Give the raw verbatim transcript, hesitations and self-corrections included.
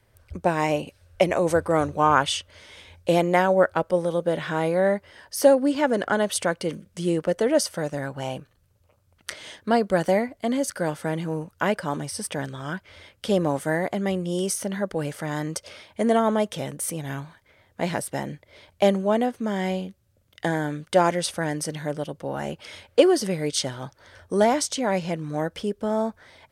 by an overgrown wash. And now we're up a little bit higher, so we have an unobstructed view, but they're just further away. My brother and his girlfriend, who I call my sister-in-law, came over, and my niece and her boyfriend, and then all my kids, you know, my husband, and one of my um, daughter's friends and her little boy. It was very chill. Last year I had more people,